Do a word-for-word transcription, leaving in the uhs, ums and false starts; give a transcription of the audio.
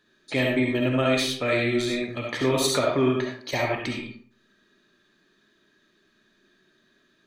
can be minimized by using a close-coupled cavity.